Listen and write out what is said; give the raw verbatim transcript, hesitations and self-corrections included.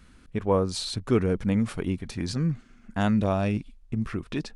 It was a good opening for egotism, and I improved it.